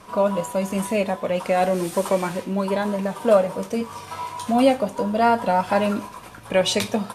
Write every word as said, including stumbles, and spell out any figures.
Les soy sincera, por ahí quedaron un poco más muy grandes las flores, pues estoy muy acostumbrada a trabajar en proyectos